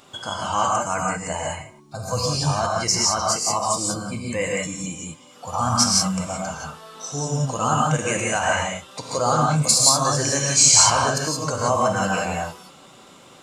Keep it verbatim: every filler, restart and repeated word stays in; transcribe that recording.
का हाथ काट देता है। वही हाथ जिस हाथ से आप सुन्नत की पैरवी की थी, कुरान सामने पड़ा था, खून कुरान पर गिर रहा है, तो कुरान उस्मान रज़ी अल्लाह की शहादत को गवाह बना गया।